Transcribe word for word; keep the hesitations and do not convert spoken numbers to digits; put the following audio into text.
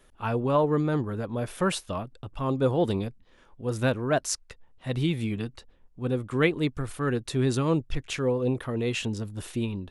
I well remember that my first thought, upon beholding it, was that Retzk, had he viewed it, would have greatly preferred it to his own pictorial incarnations of the fiend.